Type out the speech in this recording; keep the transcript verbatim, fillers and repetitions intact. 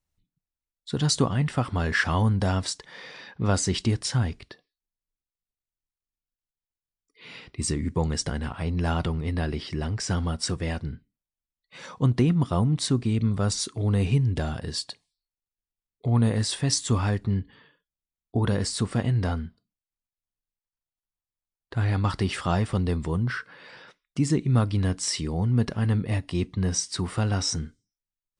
sodass du einfach mal schauen darfst, was sich dir zeigt. Diese Übung ist eine Einladung, innerlich langsamer zu werden und dem Raum zu geben, was ohnehin da ist, ohne es festzuhalten oder es zu verändern. Daher mach dich frei von dem Wunsch, diese Imagination mit einem Ergebnis zu verlassen,